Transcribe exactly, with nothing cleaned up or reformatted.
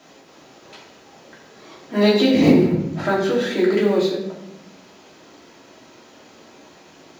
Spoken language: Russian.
найди фильм французские грезы.